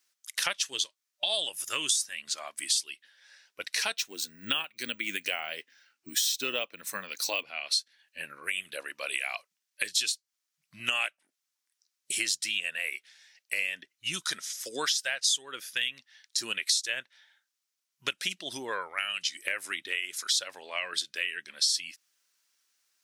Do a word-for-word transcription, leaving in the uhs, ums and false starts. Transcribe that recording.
Kutch was all of those things, obviously, but Kutch was not going to be the guy who stood up in front of the clubhouse and reamed everybody out. It's just not his D N A. And you can force that sort of thing to an extent, but people who are around you every day for several hours a day are going to see